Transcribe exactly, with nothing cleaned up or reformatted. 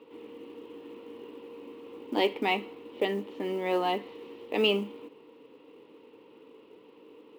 like my friends in real life. I mean,